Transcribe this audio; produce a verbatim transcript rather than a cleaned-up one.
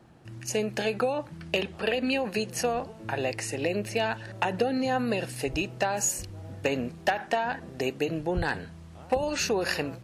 Se entregó el premio Vizo a la excelencia a doña Merceditas Bentata de Benbunan por su ejemplar